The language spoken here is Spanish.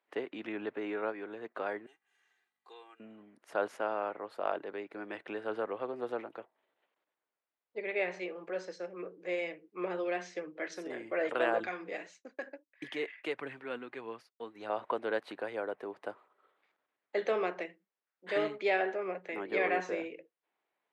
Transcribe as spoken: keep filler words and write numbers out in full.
y le, le pedí ravioles de carne con salsa rosa. Le pedí que me mezcle salsa roja con salsa blanca. Yo creo que es así, un proceso de, ma- de maduración personal, Sí, por ahí cuando real. cambias. ¿Y qué, qué, por ejemplo, algo que vos odiabas cuando eras chica y ahora te gusta? El tomate. Yo odiaba el No, tomate y yo ahora odio ese. sí.